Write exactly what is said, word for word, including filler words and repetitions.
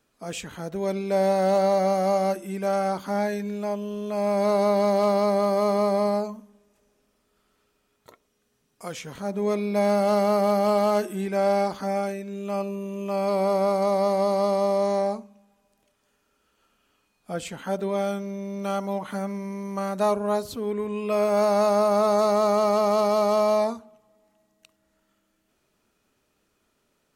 أشهد أن لا إله إلا الله أشهد أن لا إله إلا الله أشهد أن محمدا رسول الله